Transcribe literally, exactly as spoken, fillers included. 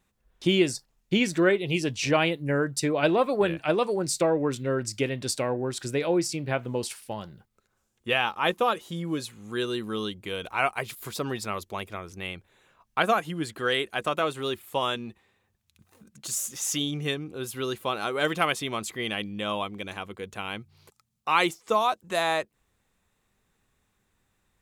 he is he's great, and he's a giant nerd too. I love it when yeah. I love it when Star Wars nerds get into Star Wars because they always seem to have the most fun. Yeah, I thought he was really, really good. I, I for some reason I was blanking on his name. I thought he was great. I thought that was really fun. Just seeing him, it was really fun. I, every time I see him on screen, I know I'm gonna have a good time. I thought that